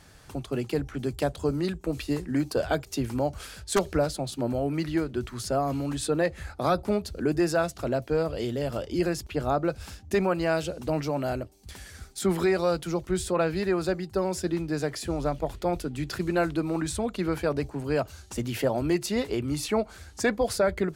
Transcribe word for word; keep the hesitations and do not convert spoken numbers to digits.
contre lesquels plus de quatre mille pompiers luttent activement sur place en ce moment. Au milieu de tout ça, un Montluçonnais raconte le désastre, la peur et l'air irrespirable. Témoignage dans le journal. S'ouvrir toujours plus sur la ville et aux habitants, c'est l'une des actions importantes du tribunal de Montluçon qui veut faire découvrir ses différents métiers et missions. C'est pour ça que le